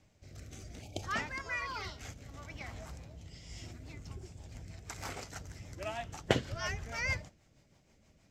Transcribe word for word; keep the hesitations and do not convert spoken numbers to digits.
Come over here. Good eye.